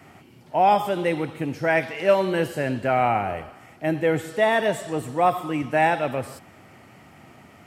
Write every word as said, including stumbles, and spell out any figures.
Often they would contract illness and die, and their status was roughly that of a